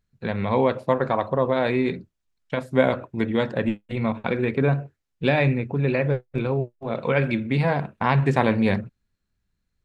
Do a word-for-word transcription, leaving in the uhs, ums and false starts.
لما هو اتفرج على كورة بقى ايه، شاف بقى فيديوهات قديمة وحاجات زي كده، لقى إن كل اللعيبة اللي هو أعجب بيها عدت على الميلان.